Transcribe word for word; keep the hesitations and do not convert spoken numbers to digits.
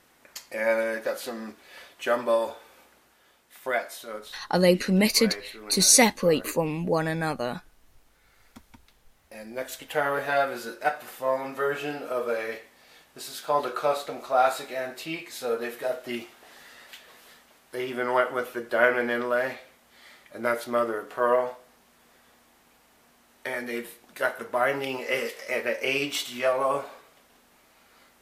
And it got some jumbo frets. So it's Are they permitted really to nice separate from one another? And next guitar we have is an Epiphone version of a, this is called a Custom Classic Antique. So they've got the, they even went with the diamond inlay, and that's mother of pearl. And they've got the binding at an aged yellow.